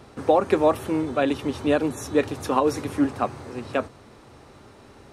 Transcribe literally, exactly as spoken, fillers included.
Bord geworfen, weil ich mich nirgends wirklich zu Hause gefühlt habe. Also ich habe